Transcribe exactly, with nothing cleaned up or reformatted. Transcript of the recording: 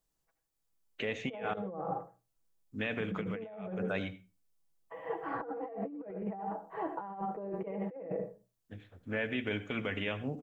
कैसी हैं कैसे आप? हो आप? मैं बिल्कुल बढ़िया, मैं आप बढ़िया। बताइए। हाँ, मैं भी बढ़िया। आप कैसे हैं? मैं भी बिल्कुल बढ़िया हूँ।